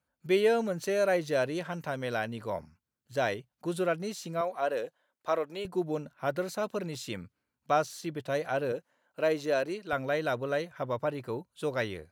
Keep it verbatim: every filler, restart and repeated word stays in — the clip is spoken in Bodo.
बेयो मोनसे रायजोआरि हान्था-मेला निगम जाय गुजरातनि सिङाव आरो भारतनि गुबुन हादोरसाफोरनिसिम बास सिबिथाय आरो रायजोआरि लांलाय-लाबोलाय हाबाफारिखौ जगायो।